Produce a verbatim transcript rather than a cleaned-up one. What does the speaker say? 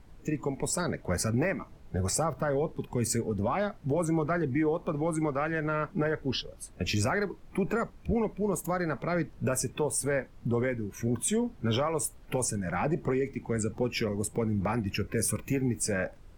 tri kompostane koje sad nema, nego sav taj otpad koji se odvaja, vozimo dalje, bio otpad, vozimo dalje na, na Jakuševac. Znači Zagreb, tu treba puno, puno stvari napraviti da se to sve dovede u funkciju. Nažalost, to se ne radi. Projekti koje je započeo gospodin Bandić od te sortirnice